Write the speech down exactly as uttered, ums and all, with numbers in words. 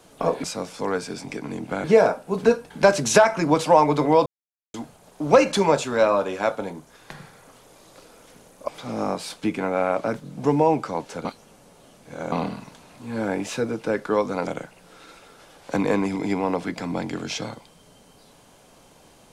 Oh, South Flores isn't getting any better. Yeah, well, that, that's exactly what's wrong with the world. Way too much reality happening. Uh, speaking of that, I, Ramon called today. Yeah, um, yeah, he said that that girl didn't let her. And, and he, he wanted if we'd come by and give her a shot.